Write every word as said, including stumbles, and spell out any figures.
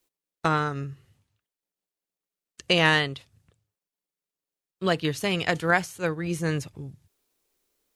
Um, and like you're saying, address the reasons